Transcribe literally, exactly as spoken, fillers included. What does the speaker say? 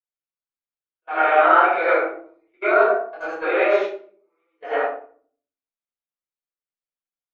La matemàtica positiva estableix un mitjà.